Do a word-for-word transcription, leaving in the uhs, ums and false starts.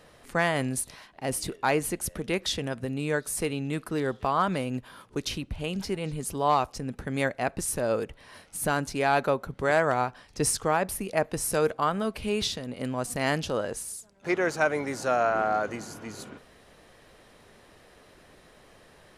friends as to Isaac's prediction of the New York City nuclear bombing, which he painted in his loft in the premiere episode. Santiago Cabrera describes the episode on location in Los Angeles. Peter's having these, uh, these, these